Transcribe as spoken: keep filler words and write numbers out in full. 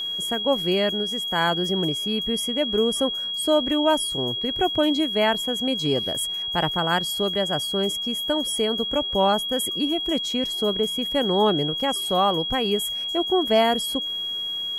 Governos, estados e municípios se debruçam sobre o assunto e propõem diversas medidas para falar sobre as ações que estão sendo propostas e refletir sobre esse fenômeno que assola o país. Eu converso